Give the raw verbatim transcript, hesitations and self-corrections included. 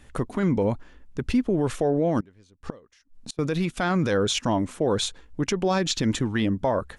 Coquimbo, the people were forewarned of his approach, so that he found there a strong force, which obliged him to re-embark.